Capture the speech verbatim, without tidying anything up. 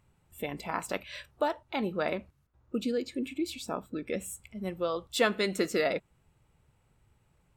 fantastic. But anyway, would you like to introduce yourself, Lucas? And then we'll jump into today.